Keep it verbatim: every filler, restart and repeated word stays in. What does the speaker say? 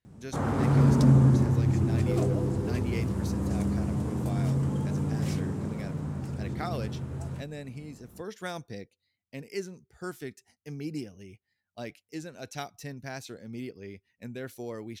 Just ridiculous numbers. Has like a ninety, ninety-eighth percentile kind of profile as a passer coming out of, out of college. And then he's a first round pick and isn't perfect immediately, like isn't a top ten passer immediately. And therefore we